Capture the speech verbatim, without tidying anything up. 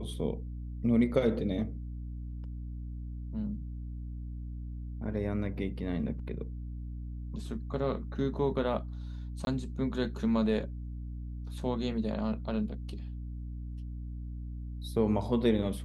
そう。乗り換えてね。うん。あれやんなきゃいけないんだけど。で、そっから空港からさんじゅっぷんくらい車で送迎みたいなのあるんだっけ？そう、まあホテルの